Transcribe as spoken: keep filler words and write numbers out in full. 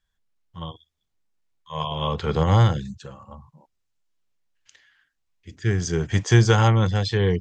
어, 어, 대단하네, 진짜. 비틀즈, 비틀즈 하면 사실